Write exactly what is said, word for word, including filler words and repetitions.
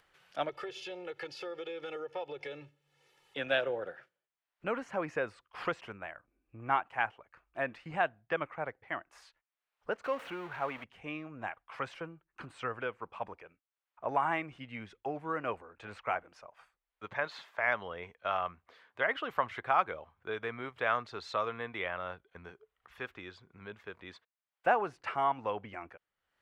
I'm a Christian, a conservative, and a Republican, in that order. Notice how he says Christian there, not Catholic, and he had Democratic parents. Let's go through how he became that Christian, conservative Republican, a line he'd use over and over to describe himself. The Pence family, um, they're actually from Chicago. They, they moved down to southern Indiana in the fifties, in the mid-fifties. That was Tom LoBianco.